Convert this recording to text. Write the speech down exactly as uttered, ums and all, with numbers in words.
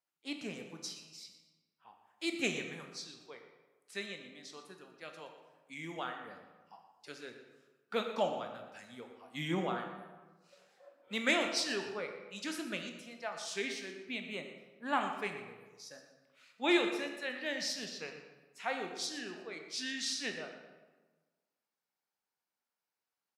一点也不清醒，好，一点也没有智慧。箴言里面说，这种叫做愚顽人，好，就是跟共玩的朋友，愚顽人。你没有智慧，你就是每一天这样随随便便浪费你的人生。唯有真正认识神，才有智慧知识的